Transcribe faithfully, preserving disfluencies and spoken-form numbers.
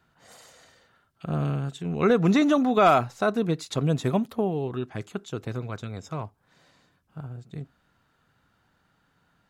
어, 지금 원래 문재인 정부가 사드 배치 전면 재검토를 밝혔죠. 대선 과정에서. 아,